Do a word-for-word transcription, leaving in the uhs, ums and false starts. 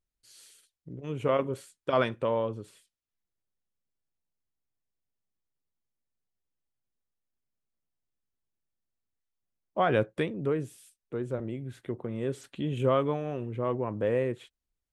Alguns jogos talentosos. Olha, tem dois, dois amigos que eu conheço que jogam, jogam a Bet.